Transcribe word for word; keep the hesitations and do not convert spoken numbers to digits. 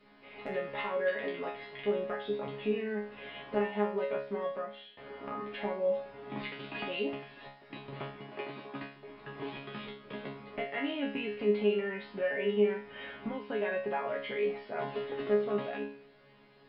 and then powder and like filling brushes up here. Then I have like a small brush um, travel case. And any of these containers that are in here, mostly got at the Dollar Tree, so this one's in.